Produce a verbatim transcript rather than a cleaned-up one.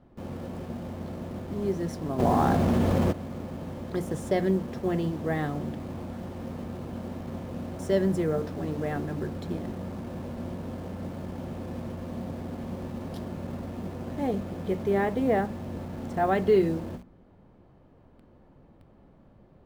I use this one a lot. It's a seven twenty round. seven zero twenty round number ten. Okay, get the idea. That's how I do.